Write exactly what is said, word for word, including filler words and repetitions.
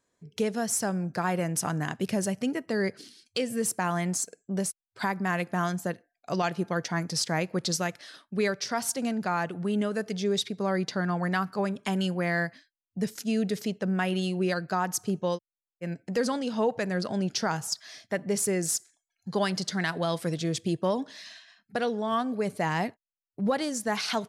give us some guidance on that, because I think that there is this balance, this pragmatic balance that a lot of people are trying to strike, which is like, we are trusting in God. We know that the Jewish people are eternal. We're not going anywhere. The few defeat the mighty. We are God's people. And there's only hope and there's only trust that this is going to turn out well for the Jewish people. But along with that, what is the healthy